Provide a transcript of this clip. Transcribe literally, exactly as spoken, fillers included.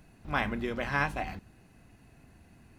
ใหม่มันยืมไปห้าแสน